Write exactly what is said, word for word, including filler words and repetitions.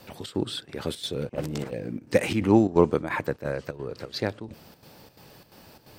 الخصوص يخص يعني تأهيله وربما حتى توسعته.